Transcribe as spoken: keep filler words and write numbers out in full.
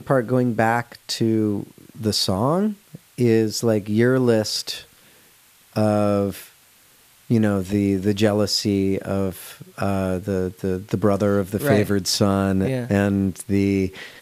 part going back to the song is like your list of, you know, the the jealousy of uh, the, the the brother of the favored right. son, yeah. and the